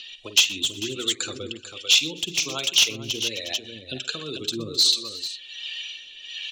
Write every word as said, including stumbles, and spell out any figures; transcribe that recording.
When she is really recovered, she ought to try change of air and come over to us.